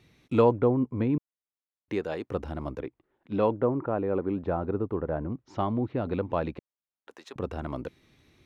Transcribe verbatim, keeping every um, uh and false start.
Lockdown May ിയതായി പ്രധാനമന്ത്രി. Lockdown കാലയളവിൽ ജാഗ്രത തുടരാനും സാമൂഹ്യ അകലം പാലിക്കാനും അഭ്യർത്ഥിച്ച് പ്രധാനമന്ത്രി.